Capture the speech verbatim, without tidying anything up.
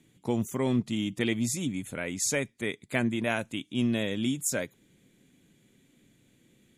confronti televisivi fra i sette candidati in lizza.